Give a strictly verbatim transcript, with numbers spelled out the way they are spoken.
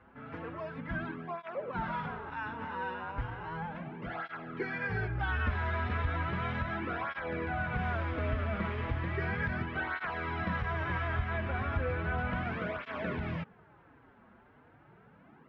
It was good for a while. Goodbye, my love. Goodbye, my love.